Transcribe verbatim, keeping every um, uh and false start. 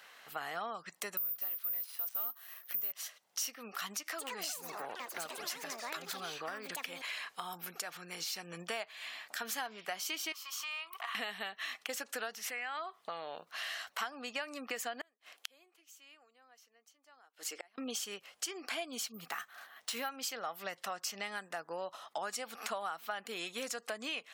봐요. 그때도 문자를 보내주셔서 근데 지금 간직하고 계시는 거라고 제가 방송한 걸 이렇게 어, 문자 보내주셨는데 감사합니다. 시싱 시싱 계속 들어주세요. 어, 박미경님께서는 개인 택시 운영하시는 친정아버지가 현미씨 찐팬이십니다. 주현미씨 러브레터 진행한다고 어제부터 아빠한테 얘기해줬더니